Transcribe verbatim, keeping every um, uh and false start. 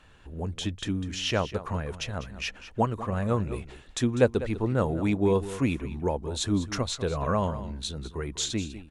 wanted to shout the cry of challenge, one cry only, to let the people know we were freedom robbers who trusted our arms and the great sea.